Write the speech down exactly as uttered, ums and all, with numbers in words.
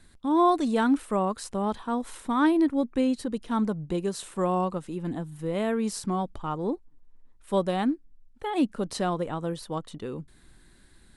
All the young frogs thought how fine it would be to become the biggest frog of even a very small puddle, for then they could tell the others what to do.